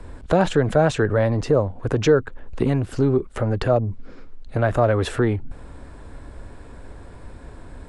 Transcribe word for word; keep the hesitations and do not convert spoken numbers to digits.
Faster and faster it ran until, with a jerk, the end flew from the tub, and I thought I was free.